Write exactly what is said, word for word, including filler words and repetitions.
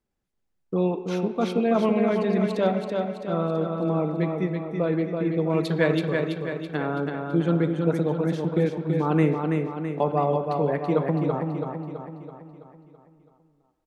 তো সুখ আসলে আমার মনে হয় যে জিনিসটা আহ, তোমার ব্যক্তি ব্যক্তি বা ব্যক্তি তোমার হচ্ছে ভ্যারি ভ্যারি দুইজন ব্যক্তির কাছে কখনোই সুখের মানে মানে অবা অর্থ একই রকম না।